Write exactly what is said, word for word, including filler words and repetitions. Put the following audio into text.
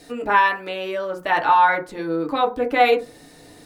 pan meals that are too complicated.